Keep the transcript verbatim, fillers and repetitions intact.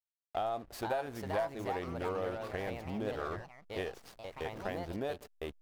Um, so that um, is exactly, so that is exactly what a neurotransmitter, neurotransmitter is. It, it transmits a